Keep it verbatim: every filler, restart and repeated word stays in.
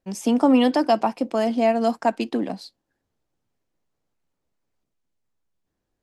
En cinco minutos capaz que podés leer dos capítulos.